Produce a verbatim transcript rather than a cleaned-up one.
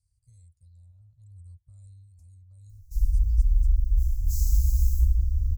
que, que allá en Europa hay, hay varias aplicaciones en las que no,